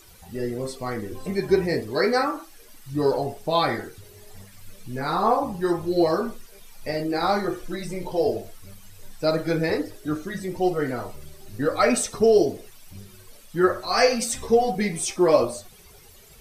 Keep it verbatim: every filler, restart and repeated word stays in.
Yeah, you must find it. Give you a good hint. Right now, you're on fire. Now you're warm, and now you're freezing cold. Is that a good hint? You're freezing cold right now. You're ice cold. You're ice cold, baby scrubs.